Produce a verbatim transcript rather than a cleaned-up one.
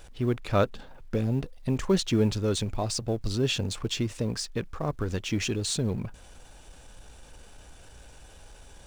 He would cut, bend, and twist you into those impossible positions which he thinks it proper that you should assume.